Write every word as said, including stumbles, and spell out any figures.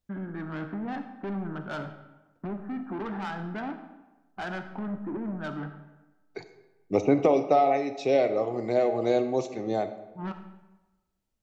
بما فيها كلمة المسألة نسيت وروح عندها أنا كنت إيه من قبلها. بس انت قلتها على هيئة شعر رغم ان هي اغنية المسلم يعني.